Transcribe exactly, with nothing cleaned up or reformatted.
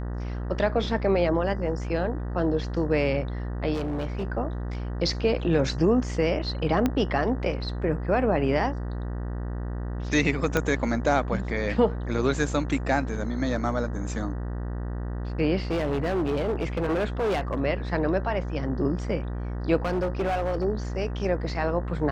Otra cosa que me llamó la atención cuando estuve ahí en México es que los dulces eran picantes, pero qué barbaridad. Sí, justo te comentaba pues que, que los dulces son picantes, a mí me llamaba la atención. Sí, sí, a mí también. Es que no me los podía comer, o sea, no me parecían dulce. Yo cuando quiero algo dulce, quiero que sea algo pues